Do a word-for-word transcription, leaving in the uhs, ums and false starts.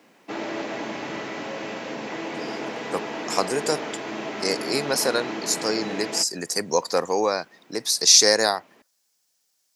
طب حضرتك آآ إيه مثلًا style لبس اللي تحبه أكتر، هو لبس الشارع